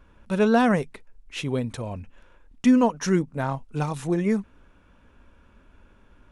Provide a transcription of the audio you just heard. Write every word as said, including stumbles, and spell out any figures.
"But Alaric," she went on, "do not droop now, love, will you?"